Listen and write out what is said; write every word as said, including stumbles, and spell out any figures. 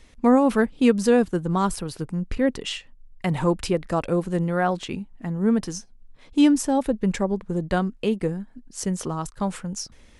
Moreover, he observed that the master was looking peartish, and hoped he had got over the neuralgia and rheumatism. He himself had been troubled with a dumb ague since last conference.